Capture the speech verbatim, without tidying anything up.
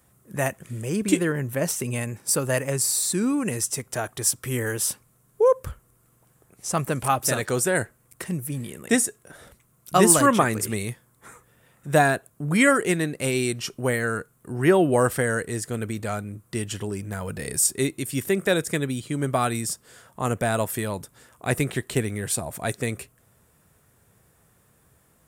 that maybe they're investing in so that as soon as TikTok disappears, whoop, something pops up. And it goes there. Conveniently. This, this reminds me that we are in an age where real warfare is going to be done digitally nowadays. If you think that it's going to be human bodies on a battlefield, I think you're kidding yourself. I think